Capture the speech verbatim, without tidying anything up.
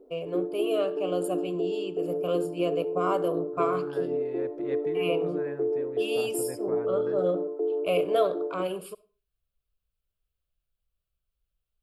é, não tem aquelas avenidas, aquelas vias adequadas, um parque. Aí é, é perigoso, né? Não ter um espaço Isso, adequado, né? aham. É, não, a influência